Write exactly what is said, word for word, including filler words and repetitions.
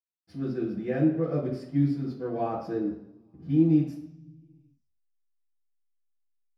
This was, it was the end of excuses for Watson. He needs